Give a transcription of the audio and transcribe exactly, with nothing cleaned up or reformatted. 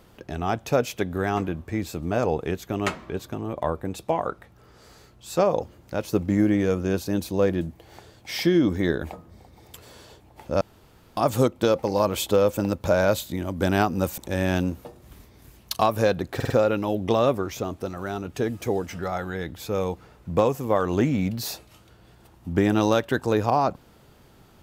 and I touched a grounded piece of metal, it's gonna, it's gonna arc and spark. So that's the beauty of this insulated shoe here. Uh, I've hooked up a lot of stuff in the past, you know, been out in the, and I've had to cut an old glove or something around a TIG torch dry rig. So both of our leads being electrically hot,